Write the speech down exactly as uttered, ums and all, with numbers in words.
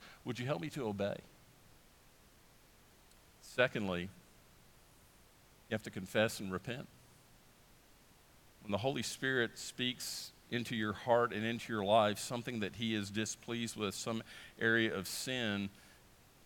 Would you help me to obey? Secondly, you have to confess and repent. When the Holy Spirit speaks into your heart and into your life something that he is displeased with, some area of sin,